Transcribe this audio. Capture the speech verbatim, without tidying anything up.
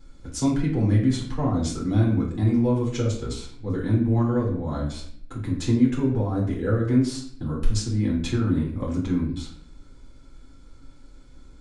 that some people may be surprised that men with any love of justice, whether inborn or otherwise, could continue to abide the arrogance and rapacity and tyranny of the Dooms.